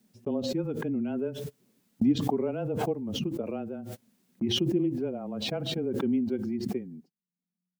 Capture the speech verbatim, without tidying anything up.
La instal·lació de canonades discorrerà de forma soterrada i s'utilitzarà la xarxa de camins existents.